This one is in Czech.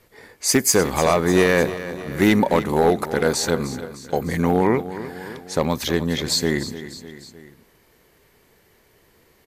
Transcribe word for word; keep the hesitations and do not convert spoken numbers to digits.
Sice v hlavě vím o dvou, které jsem pominul, samozřejmě, že si